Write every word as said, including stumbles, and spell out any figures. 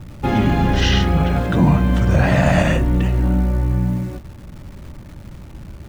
You should have gone for the head.